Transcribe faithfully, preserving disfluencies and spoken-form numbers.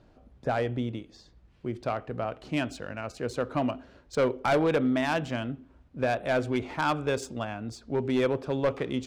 diabetes. We've talked about cancer and osteosarcoma. So I would imagine that as we have this lens, we'll be able to look at each